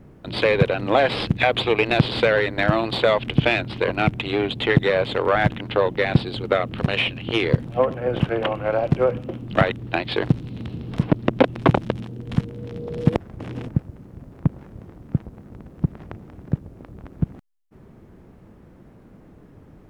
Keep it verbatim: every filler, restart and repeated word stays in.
and say that unless absolutely necessary in their own self-defense, they're not to use tear gas or riot control gases without permission here. I wouldn't hesitate on that. I'd do it. Right. Thanks, sir.